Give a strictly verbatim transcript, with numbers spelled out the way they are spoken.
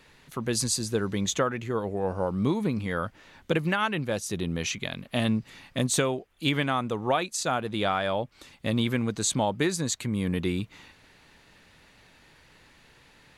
for businesses that are being started here or are moving here, but have not invested in Michigan. And and so even on the right side of the aisle, and even with the small business community,